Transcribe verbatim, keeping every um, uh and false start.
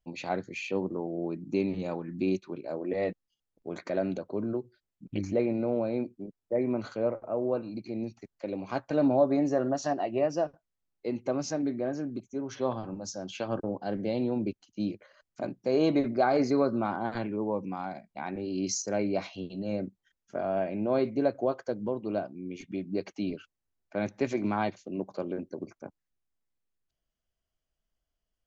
ومش عارف الشغل والدنيا والبيت والاولاد والكلام ده كله، مم. بتلاقي ان هو ايه دايما خيار اول ليك ان انت تتكلم. وحتى لما هو بينزل مثلا اجازه، انت مثلا بيبقى نازل بكتير وشهر، مثلا شهر وأربعين يوم بالكتير، فانت ايه بيبقى عايز يقعد مع اهله، يقعد مع يعني يستريح ينام. فان هو يدي لك وقتك برضه لا مش بيبقى كتير. فانا اتفق معاك في النقطه اللي انت قلتها.